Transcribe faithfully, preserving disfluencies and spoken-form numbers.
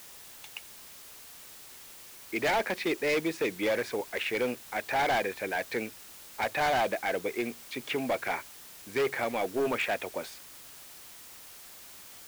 Idan aka ce ɗaya bisa biyar sau ashirin a tara da talatin a tara da arba'in cikin baka zai kama goma sha takwas.